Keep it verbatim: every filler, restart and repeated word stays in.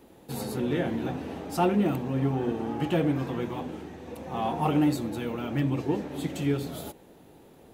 ले हामीलाई सालै नै हाम्रो यो रिटायरमेन्टको तपाईको अर्गनाइज हुन्छ एउटा मेम्बरको सिक्सटी इयर्स